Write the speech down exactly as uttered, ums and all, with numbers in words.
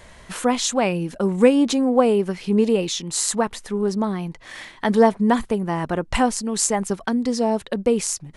A fresh wave, a raging wave of humiliation swept through his mind, and left nothing there but a personal sense of undeserved abasement